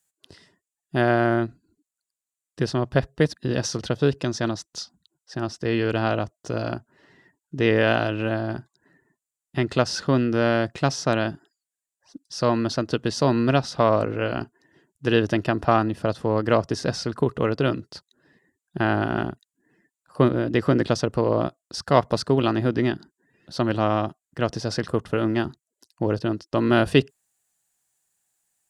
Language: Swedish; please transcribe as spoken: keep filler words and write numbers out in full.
Eh, det som var peppigt i S L-trafiken senast, senast är ju det här att eh, det är eh, en klass sjunde klassare som sen typ i somras har eh, drivit en kampanj för att få gratis S L-kort året runt. Eh, det är sjunde klassare på Skapaskolan i Huddinge som vill ha gratis S L-kort för unga året runt. De fick